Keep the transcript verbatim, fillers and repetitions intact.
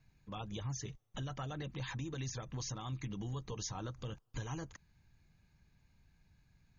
बाद यहाँ से अल्लाह ताला ने अपने हबीब अलैहिस्सलातु वस्सलाम की नबुव्वत और रिसालत पर दलालत